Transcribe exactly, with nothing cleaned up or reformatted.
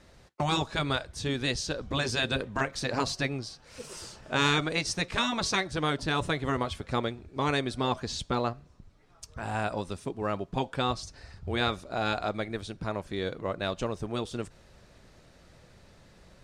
Welcome to this Blizzard Brexit hustings. Um, it's the Karma Sanctum Hotel. Thank you very much for coming. My name is Marcus Speller, uh, of the Football Ramble podcast. We have uh, a magnificent panel for you right now. Jonathan Wilson of